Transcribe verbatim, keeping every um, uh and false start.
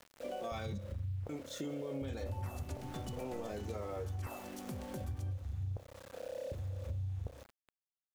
Alright, two, two more minutes. Oh my god.